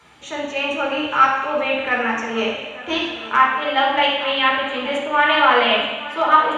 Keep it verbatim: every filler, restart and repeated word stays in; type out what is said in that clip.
Change होगी, आपको wait करना चाहिए। ठीक, आपके लव लाइफ में यहाँ पे चेंजेस तो आने वाले हैं। सो आप